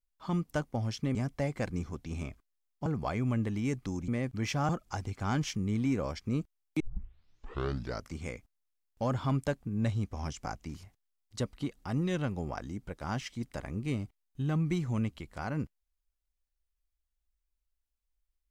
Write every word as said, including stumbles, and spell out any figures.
हम तक पहुंचने में तय करनी होती हैं और वायुमंडलीय दूरी में विशाल और अधिकांश नीली रोशनी फैल जाती है और हम तक नहीं पहुंच पाती है, जबकि अन्य रंगों वाली प्रकाश की तरंगें लंबी होने के कारण